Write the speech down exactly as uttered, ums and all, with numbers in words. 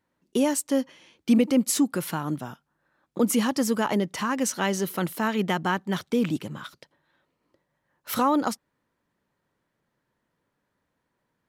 Erste, die mit dem Zug gefahren war. Und sie hatte sogar eine Tagesreise von Faridabad nach Delhi gemacht. Frauen aus